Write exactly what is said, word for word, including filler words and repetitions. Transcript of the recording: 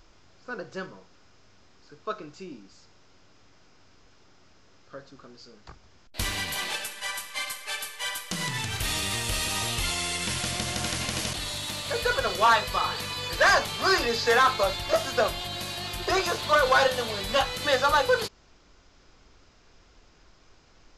It's not a demo. It's a fucking tease. Part two coming soon. It's up in the Wi-Fi. That's really the shit I fuck. This is the biggest part wider than when nuts miss. I'm like, what the